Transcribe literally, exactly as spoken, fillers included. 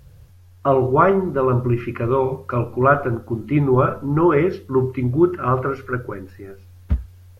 El guany de l'amplificador calculat en contínua no és l'obtingut a altres freqüències.